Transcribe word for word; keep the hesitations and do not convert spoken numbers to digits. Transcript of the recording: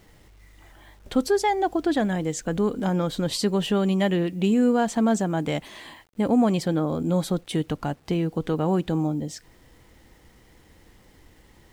突然のことじゃないですか。どあのその失語症になる理由は様々で、で主にその脳卒中とかっていうことが多いと思うんです。